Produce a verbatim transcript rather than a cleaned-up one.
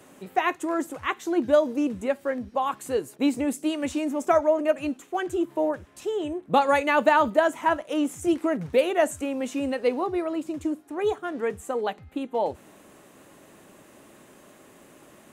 manufacturers to actually build the different boxes. These new Steam machines will start rolling out in twenty fourteen, but right now Valve does have a secret beta Steam machine that they will be releasing to three hundred select people.